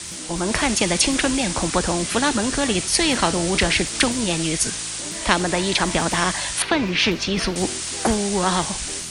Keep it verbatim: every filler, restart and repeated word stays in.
我们看见的青春面孔不同，弗拉门戈里最好的舞者是中年女子，她们的一场表达愤世嫉俗，孤傲